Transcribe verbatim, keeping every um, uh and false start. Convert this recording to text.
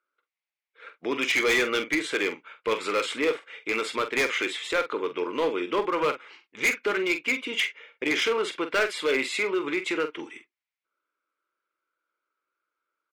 Будучи военным писарем, повзрослев и насмотревшись всякого дурного и доброго, Виктор Никитич решил испытать свои силы в литературе.